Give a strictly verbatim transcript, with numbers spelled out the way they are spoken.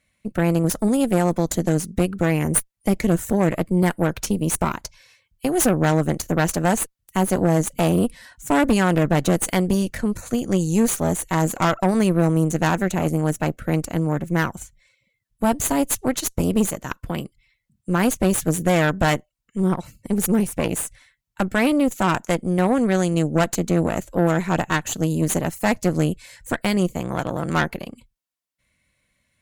Branding was only available to those big brands that could afford a network T V spot. It was irrelevant to the rest of us, as it was A, far beyond our budgets, and B, completely useless as our only real means of advertising was by print and word of mouth. Websites were just babies at that point. MySpace was there, but, well, it was MySpace. A brand new thought that no one really knew what to do with or how to actually use it effectively for anything, let alone marketing.